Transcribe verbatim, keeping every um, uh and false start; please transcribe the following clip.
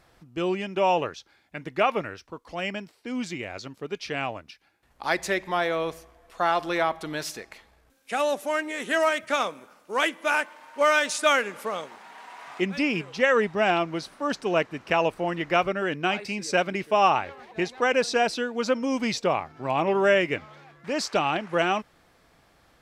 billion dollars, and the governors proclaim enthusiasm for the challenge. I take my oath proudly optimistic. California, here I come, right back where I started from. Indeed, Jerry Brown was first elected California governor in nineteen seventy-five. His predecessor was a movie star, Ronald Reagan. This time, Brown